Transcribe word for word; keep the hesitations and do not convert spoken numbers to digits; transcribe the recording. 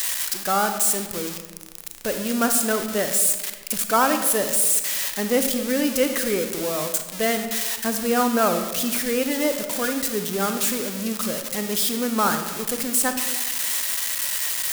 God simply. But you must note this. If God exists, and if he really did create the world, then, as we all know, he created it according to the geometry of Euclid and the human mind with a conception